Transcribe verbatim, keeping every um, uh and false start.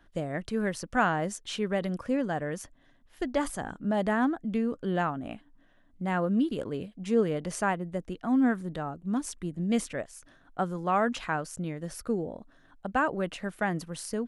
There, to her surprise, she read in clear letters, Fidessa, Madame du Launay. Now immediately, Julia decided that the owner of the dog must be the mistress of the large house near the school, about which her friends were so